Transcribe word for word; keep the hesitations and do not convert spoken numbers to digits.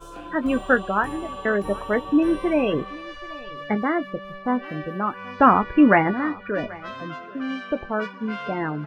Have you forgotten that there is a christening today? And as the procession did not stop, he ran after it and seized the parson's gown.